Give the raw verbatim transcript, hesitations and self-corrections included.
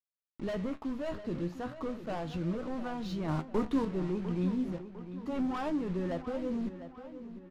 La découverte de sarcophages mérovingiens autour de l'église témoigne de la pérennité